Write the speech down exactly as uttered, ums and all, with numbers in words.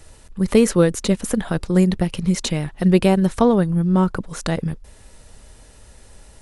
With these words, Jefferson Hope leaned back in his chair and began the following remarkable statement.